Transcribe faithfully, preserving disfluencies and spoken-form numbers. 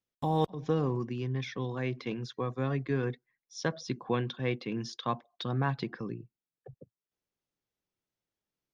Although the initial ratings were very good, subsequent ratings dropped dramatically.